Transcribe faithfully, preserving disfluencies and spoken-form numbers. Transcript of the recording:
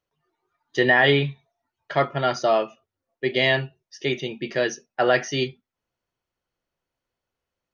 Gennady Karponosov began skating because Alexei